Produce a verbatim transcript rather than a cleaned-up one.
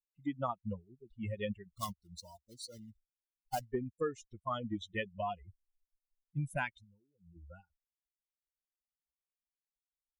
He did not know that he had entered Compton's office and had been first to find his dead body. In fact, no one knew that.